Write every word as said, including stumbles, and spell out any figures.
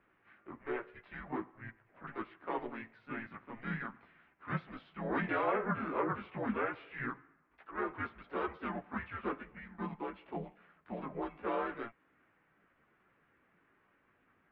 Back to you, what we pretty much commonly say is a familiar Christmas story. Now, I heard a, I heard a story last year around Christmas time. Several preachers, I think me and Brother Bunch told, told it one time, and